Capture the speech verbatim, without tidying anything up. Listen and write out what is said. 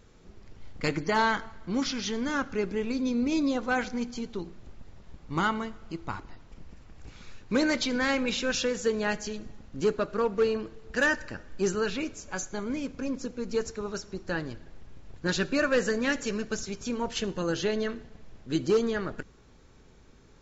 когда муж и жена приобрели не менее важный титул мамы и папы. Мы начинаем еще шесть занятий, где попробуем кратко изложить основные принципы детского воспитания. Наше первое занятие мы посвятим общим положениям, видениям,